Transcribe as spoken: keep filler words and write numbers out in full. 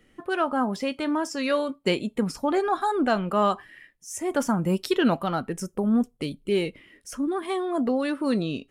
プロが教えてますよって言っても、それの判断が生徒さんできるのかなってずっと思っていて、その辺はどういうふうに